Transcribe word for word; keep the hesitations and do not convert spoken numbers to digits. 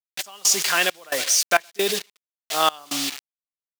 It's honestly kind of what I expected. Um,